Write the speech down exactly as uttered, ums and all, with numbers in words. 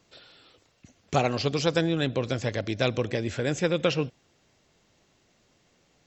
Para nosotros ha tenido una importancia capital porque, a diferencia de otras